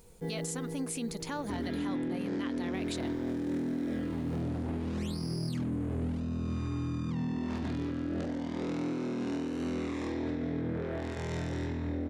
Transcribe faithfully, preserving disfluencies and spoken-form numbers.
Yet something seemed to tell her that help lay in that direction.